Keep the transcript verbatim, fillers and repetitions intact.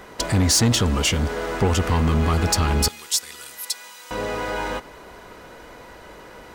an essential mission brought upon them by the times in which they lived.